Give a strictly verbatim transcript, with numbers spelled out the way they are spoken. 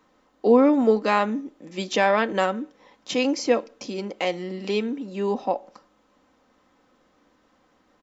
Arumugam Vijiaratnam Chng Seok Tin and Lim Yew Hock